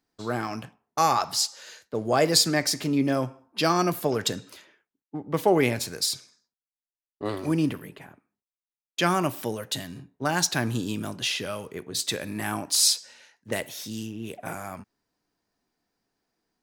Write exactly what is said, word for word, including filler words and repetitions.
Round Obs, the whitest Mexican you know, John of Fullerton. Before we answer this, mm. we need to recap. John of Fullerton, last time he emailed the show, it was to announce that he um,